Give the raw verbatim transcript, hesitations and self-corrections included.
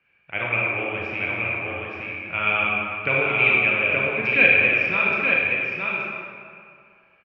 I don't know how to roll my C. I don't know how to roll my C. Um, double E D M, double. It's good. It's not as good. It's not as